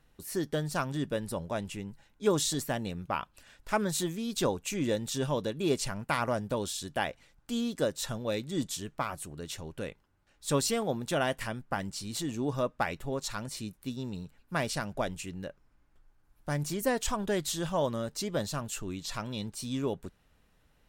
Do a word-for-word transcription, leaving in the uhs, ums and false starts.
次登上日本总冠军，又是三连霸。他们是 V 九 巨人之后的列强大乱斗时代第一个成为日职霸主的球队。首先我们就来谈阪急是如何摆脱长期第一名迈向冠军的。阪急在创队之后呢，基本上处于常年积弱不